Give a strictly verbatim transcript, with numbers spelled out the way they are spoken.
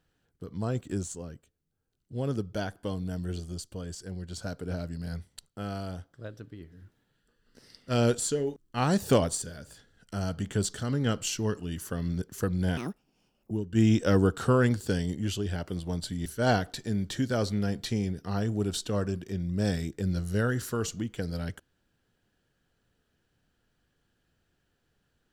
But Mike is like one of the backbone members of this place, and we're just happy to have you, man. Uh, Glad to be here. Uh, so I thought, Seth, uh, because coming up shortly from from now will be a recurring thing. It usually happens once a year. In fact, in two thousand nineteen, I would have started in May, in the very first weekend that I